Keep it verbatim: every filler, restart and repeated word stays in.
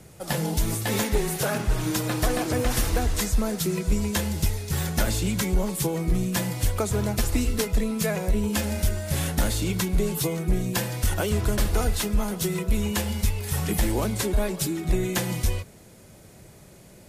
That is my baby. Now she be one for me. Cause when I still the drink Gary, now she be there for me. And you can touch my baby if you want to ride today.